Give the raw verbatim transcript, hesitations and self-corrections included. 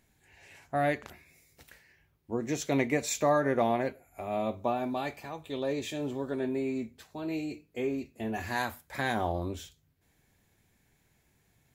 All right, we're just going to get started on it. Uh, by my calculations, we're going to need twenty-eight and a half pounds